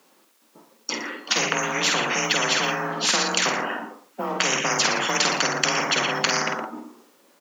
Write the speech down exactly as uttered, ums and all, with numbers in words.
期望與重慶再創新局科技範疇開拓更多合作空間